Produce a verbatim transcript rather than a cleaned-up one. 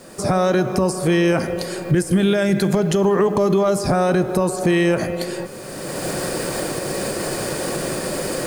أسحار التصفيح. بسم الله تفجر عقد أسحار التصفيح.